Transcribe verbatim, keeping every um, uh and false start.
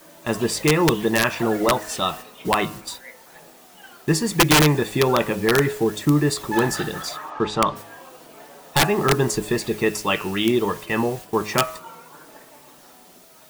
as the scale of the national wealth suck widens. This is beginning to feel like a very fortuitous coincidence for some. Having urban sophisticates like Reed or Kimmel or Chuck